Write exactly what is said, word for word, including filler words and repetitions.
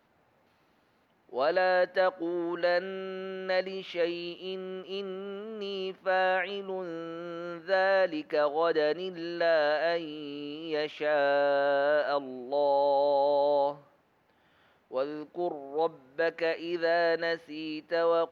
ولا تقولن لشيء إني فاعل ذلك غدا إلا أن يشاء الله واذكر ربك إذا نسيت وقل